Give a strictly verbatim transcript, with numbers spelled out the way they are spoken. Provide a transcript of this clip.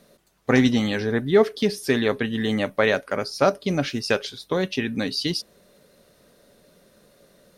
Проведение жеребьевки с целью определения порядка рассадки на шестьдесят шестой очередной сессии